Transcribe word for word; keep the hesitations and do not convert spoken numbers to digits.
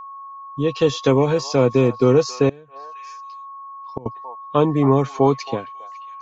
یک اشتباه ساده، درسته؟ خب، آن بیمار فوت کرد.